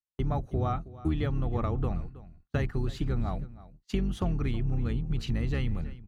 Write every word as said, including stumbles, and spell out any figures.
मावख'आ उइलियाम नगराव दं, जायखौ सिगाङाव सिम संग्रि मुङै मिथिनाय जायोमोन।